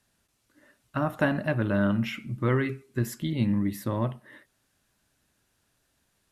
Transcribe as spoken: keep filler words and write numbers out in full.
After an avalanche buried the skiing resort,